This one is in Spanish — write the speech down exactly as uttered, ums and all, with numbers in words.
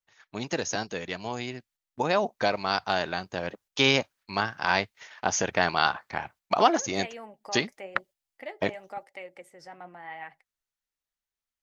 Muy interesante, deberíamos ir. Voy a buscar más adelante a ver qué más hay acerca de Madagascar. Vamos a la Creo que siguiente, hay un ¿sí? cóctel, creo que Eh, hay un cóctel que se llama Madagascar.